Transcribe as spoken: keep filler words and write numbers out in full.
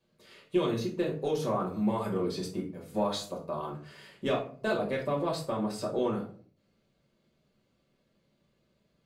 Joo, ja sitten osaan mahdollisesti vastataan. Ja tällä kertaa vastaamassa on